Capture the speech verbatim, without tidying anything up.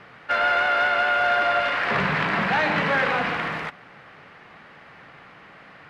Thank you very much.